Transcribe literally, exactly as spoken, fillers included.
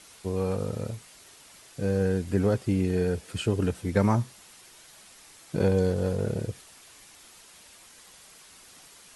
ودلوقتي في شغل في الجامعة. آه،